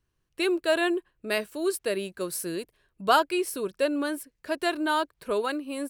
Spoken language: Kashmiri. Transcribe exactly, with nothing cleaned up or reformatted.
تِم کرن محفوٗظ طریقَو سۭتۍ باقی صورتَن منٛز خطرناک تھرٛووَن ہٕنٛز